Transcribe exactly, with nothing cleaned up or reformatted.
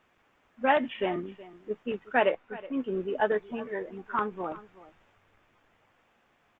"Redfin" received credit for sinking the other tanker in the convoy.